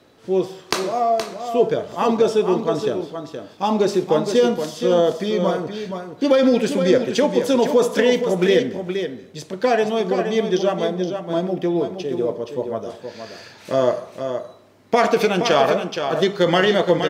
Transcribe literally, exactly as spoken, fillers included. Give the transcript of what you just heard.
Pus, super, am găsit un consens. Am găsit consens pe mai, mai multe subiecte. Cel puțin au fost trei probleme, despre care noi vorbim deja mai, mai multe luni, cei de la platforma DA. Partea financiară, adică mărimea competenței.